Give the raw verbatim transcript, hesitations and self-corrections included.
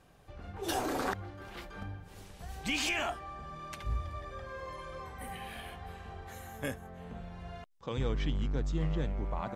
朋友是一个坚韧不拔的。